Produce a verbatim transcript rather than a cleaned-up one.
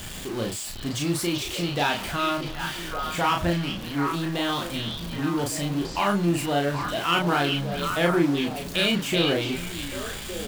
list, the juice H Q dot com. Drop in your email and we will send you our newsletter that I'm writing every week and curate.